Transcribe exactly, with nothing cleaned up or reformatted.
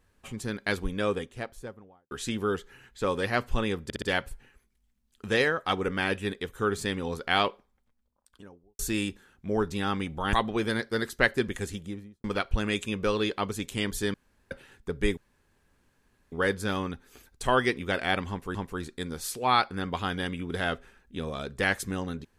Washington, as we know, they kept seven wide receivers, so they have plenty of depth there. I would imagine if Curtis Samuel is out, you know, we'll see more Dyami Brown probably than, than expected because he gives you some of that playmaking ability. Obviously, Cam Sims, the big red zone target. You've got Adam Humphrey, Humphreys in the slot, and then behind them you would have, you know, uh, Dax Milne and